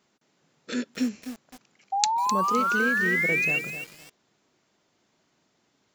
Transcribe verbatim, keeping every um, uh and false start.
смотреть леди и бродяга.